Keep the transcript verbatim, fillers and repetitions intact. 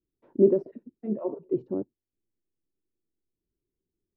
Ne, das klingt auch richtig toll.